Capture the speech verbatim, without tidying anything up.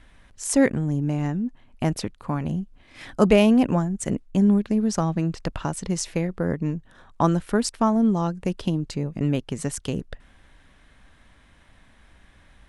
"Certainly, ma'am," answered Corney, obeying at once and inwardly resolving to deposit his fair burden on the first fallen log they came to and make his escape.